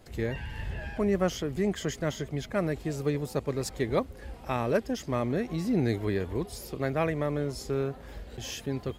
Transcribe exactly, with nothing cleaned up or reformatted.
Ponieważ większość naszych mieszkanek jest z województwa podlaskiego, ale też mamy i z innych województw. Najdalej mamy z Święto,